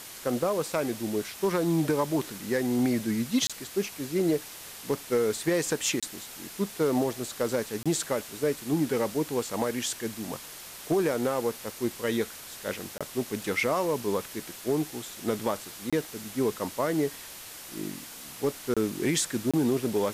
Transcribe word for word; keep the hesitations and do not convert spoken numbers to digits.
скандала сами думают, что же они не доработали. Я не имею в виду юридически, с точки зрения вот, связи с общественностью. И тут можно сказать, одни скажут, вы знаете, ну не доработала сама Рижская дума. Коли она вот такой проект, скажем так, ну поддержала, был открытый конкурс на двадцать лет, победила компания. И вот Рижской думе нужно было